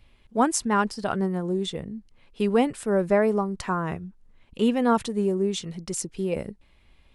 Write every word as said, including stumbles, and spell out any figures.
Once mounted on an illusion, he went for a very long time, even after the illusion had disappeared.